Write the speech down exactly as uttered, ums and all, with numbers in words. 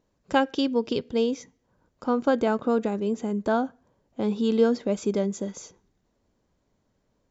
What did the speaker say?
Kaki Bukit Place ComfortDelGro Driving Centre and Helios Residences